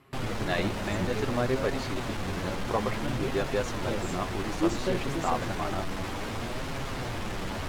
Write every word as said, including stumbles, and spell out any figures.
ഇതിനായി മാനേജർമാരെ പരിശീലിപ്പിക്കുന്നതിന് പ്രൊഫഷണൽ വിദ്യാഭ്യാസം നൽകുന്ന ഒരു സവിശേഷ സ്ഥാപനമാണ്